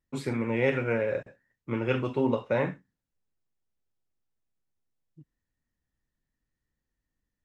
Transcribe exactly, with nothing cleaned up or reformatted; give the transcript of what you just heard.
موسم من غير من غير بطولة، فاهم؟